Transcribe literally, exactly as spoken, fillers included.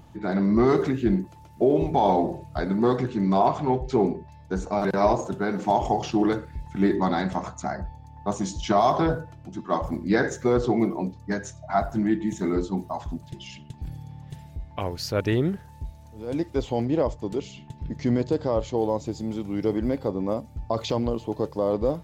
mit einem möglichen Umbau, einer möglichen Nachnutzung des Areals der Berner Fachhochschule verliert man einfach Zeit. Das ist schade und wir brauchen jetzt Lösungen und jetzt hätten wir diese Lösung auf dem Tisch. Außerdem özellikle son bir haftadır hükümete karşı olan sesimizi duyurabilmek adına akşamları sokaklarda